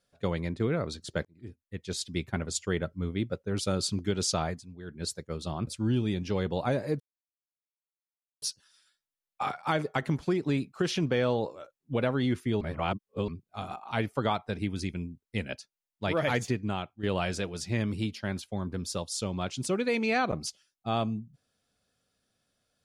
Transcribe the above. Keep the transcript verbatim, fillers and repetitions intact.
going into it. I was expecting it just to be kind of a straight up movie, but there's uh, some good asides and weirdness that goes on. It's really enjoyable. I, it, it's, I, I, I completely, Christian Bale, whatever you feel, uh, I forgot that he was even in it. Like, right. I did not realize it was him. He transformed himself so much. And so did Amy Adams. Um,